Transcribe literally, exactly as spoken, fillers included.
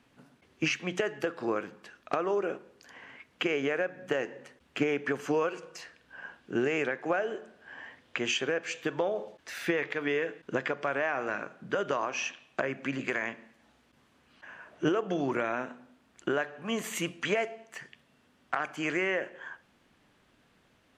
Ich mi tet d'accordo. Allora, che gli arab det, che è più forte, l'era quel, che schrebste bon, te fer caver la caparella da dos ai pilgrim. Labura, la minsi piet a tirare